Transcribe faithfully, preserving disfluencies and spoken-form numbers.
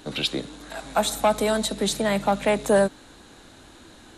në Prishtinë. Është fati jonë që Prishtina i ka kretë